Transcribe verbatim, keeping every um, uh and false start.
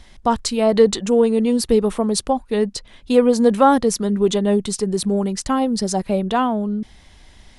But, he added, drawing a newspaper from his pocket, here is an advertisement which I noticed in this morning's Times as I came down.